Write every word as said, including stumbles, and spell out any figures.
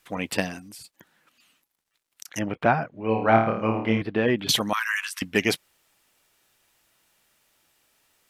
twenty tens. And with that, we'll wrap up Mobile Gaming today. Just a reminder, it is the biggest